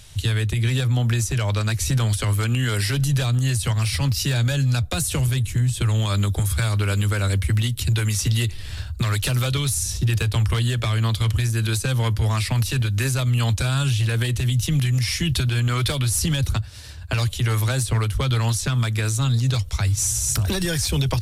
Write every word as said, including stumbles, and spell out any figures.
qui avait été grièvement blessé lors d'un accident survenu jeudi dernier sur un chantier à Melle, n'a pas survécu, selon nos confrères de la Nouvelle République. Domicilié dans le Calvados, il était employé par une entreprise des Deux-Sèvres pour un chantier de désamiantage. Il avait été victime d'une chute d'une hauteur de six mètres alors qu'il œuvrait sur le toit de l'ancien magasin Leader Price. La direction départementale